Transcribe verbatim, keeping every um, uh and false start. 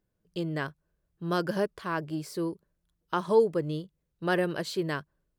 ꯏꯟꯅ ꯃꯒꯙ ꯊꯥꯒꯤꯁꯨ ꯑꯍꯧꯕꯅꯤ, ꯃꯔꯝ ꯑꯁꯤꯅ